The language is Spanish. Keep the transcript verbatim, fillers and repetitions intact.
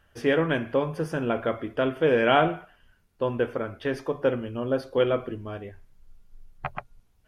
Establecieron entonces en la Capital Federal, donde Francesco terminó la escuela primaria.